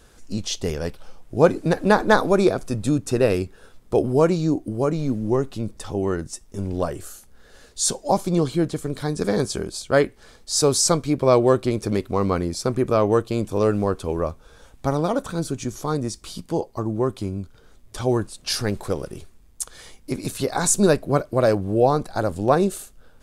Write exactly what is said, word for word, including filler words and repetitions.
each day? Like, what, not, not, not what do you have to do today, but what are you, what are you working towards in life? So often you'll hear different kinds of answers, right? So some people are working to make more money. Some people are working to learn more Torah. But a lot of times what you find is people are working towards tranquility. If, if you ask me like what, what I want out of life,